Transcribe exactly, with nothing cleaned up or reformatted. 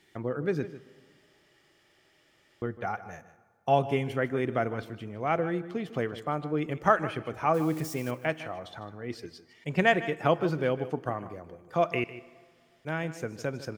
Tumblr, or visit tumblr dot net. All games regulated by the West Virginia Lottery. Please play responsibly in partnership with Hollywood Casino at Charlestown Races. In Connecticut, help is available for prom gambling. Call eight eight nine, seven seven seven